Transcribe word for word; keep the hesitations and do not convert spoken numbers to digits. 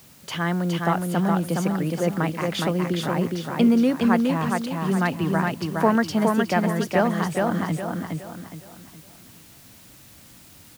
Time when you time thought when someone you, thought you disagreed with might actually, might actually be right. In the new, podcast, the new podcast, You Might Be Right. Might be right. Former Tennessee, Former Tennessee Governor Bill Haslam.